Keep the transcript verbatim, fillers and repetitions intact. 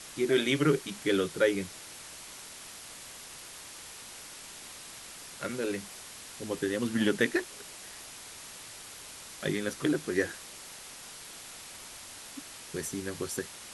quiero el libro y que lo traigan. Ándale. Como teníamos biblioteca ahí en la escuela, pues ya. Pues sí, no, pues sí.